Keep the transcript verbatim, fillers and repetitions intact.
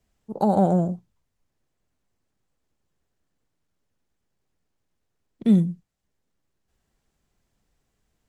어어어. 응.